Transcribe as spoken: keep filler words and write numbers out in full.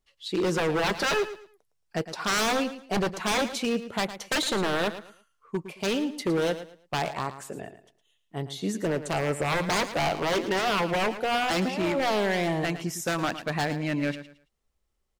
She is a realtor, a Tai and a Tai Chi practitioner who came to it by accident. And she's going to tell us all about that right now. Welcome. Thank you. Lauren. Thank you so much for having me on your